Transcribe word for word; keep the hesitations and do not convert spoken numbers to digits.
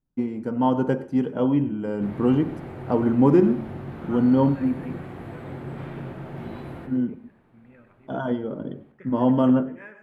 يجمعوا داتا كتير قوي للبروجكت او للموديل، اه اه، وانهم ايوه ايوه. مم. مية رهيبة. ايوه ايوه، ما هم. تكنولوجيا